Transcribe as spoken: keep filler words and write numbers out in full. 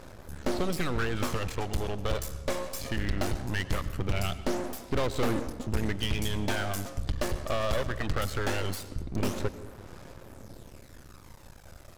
So I'm just going to raise the threshold a little bit to make up for that. You could also bring the gain in down. Uh, every compressor has little click